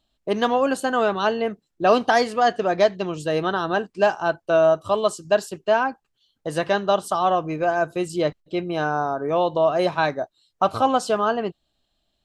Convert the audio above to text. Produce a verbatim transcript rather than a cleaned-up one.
انما اولى ثانوي يا معلم، لو انت عايز بقى تبقى جد مش زي ما انا عملت، لا هت- هتخلص الدرس بتاعك، اذا كان درس عربي بقى، فيزياء، كيمياء، رياضة، اي حاجة، هتخلص يا معلم